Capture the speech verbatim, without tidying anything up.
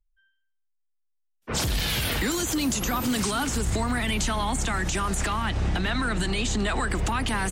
You're listening to Dropping the Gloves with former N H L All-Star John Scott, a member of the Nation Network of Podcasts.